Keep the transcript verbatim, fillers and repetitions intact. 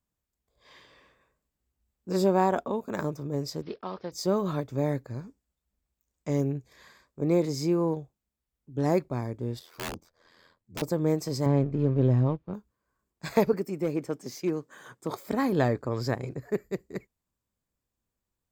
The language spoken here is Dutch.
Dus er waren ook een aantal mensen die altijd zo hard werken. En wanneer de ziel blijkbaar dus voelt dat er mensen zijn die hem willen helpen, heb ik het idee dat de ziel toch vrij lui kan zijn.